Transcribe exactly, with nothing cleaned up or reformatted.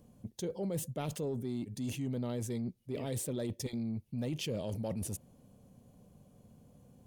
to almost battle the dehumanizing, the yeah. isolating nature of modern society.